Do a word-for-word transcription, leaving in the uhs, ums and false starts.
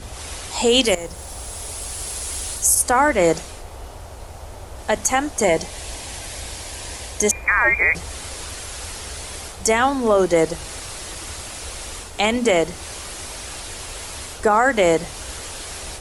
hated, started, attempted, decided, downloaded, ended, guarded,